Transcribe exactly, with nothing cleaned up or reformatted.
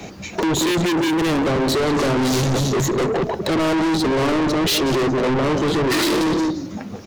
Komisiyo y'Igihugu y'Uburenganzira bwa Muntu ivuga ko kutarangiza imanza hashingiwe ku mpamvu z'ubukene